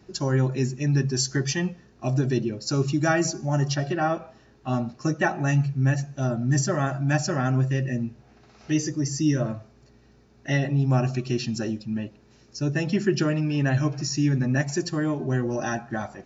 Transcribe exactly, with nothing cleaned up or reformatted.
tutorial is in the description of the video. So if you guys want to check it out, um, click that link, mess, uh, mess, around, mess around with it, and basically see uh, any modifications that you can make. So thank you for joining me, and I hope to see you in the next tutorial where we'll add graphics.